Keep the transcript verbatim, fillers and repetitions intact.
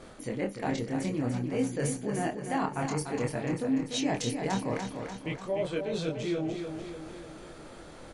Înțelept ca cetățenii olandezi să spună da acestui referendum și acestui acord. Because it is a deal